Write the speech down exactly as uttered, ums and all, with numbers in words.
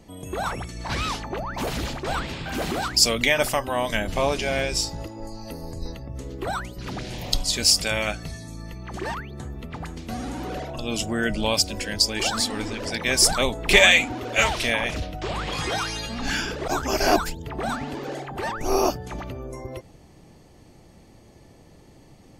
So again, if I'm wrong, I apologize. It's just, uh... one of those weird lost in translation sort of things, I guess. Okay! Okay! Oh, what up? Oh.